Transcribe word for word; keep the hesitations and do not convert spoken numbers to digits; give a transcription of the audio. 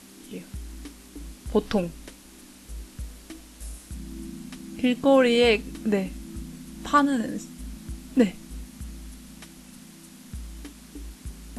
보통 길거리에 네 파는 네